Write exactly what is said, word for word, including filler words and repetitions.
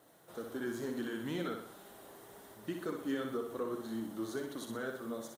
da Terezinha Guilhermina, bicampeã da prova de duzentos metros nas